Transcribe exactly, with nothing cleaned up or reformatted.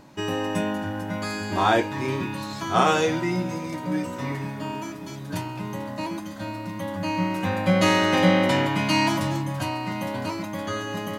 My peace I leave with you.